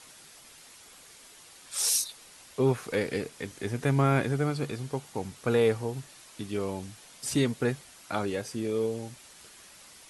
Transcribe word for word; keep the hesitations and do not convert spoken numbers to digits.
Uf, eh, eh, e- ese tema, ese tema es, es un poco complejo y yo siempre había sido